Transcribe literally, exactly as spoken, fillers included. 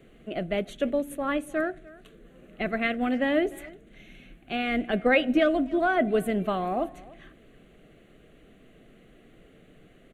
a vegetable slicer. Ever had one of those? And a great deal of blood was involved.